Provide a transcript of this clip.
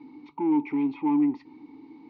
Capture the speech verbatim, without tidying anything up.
School transforming.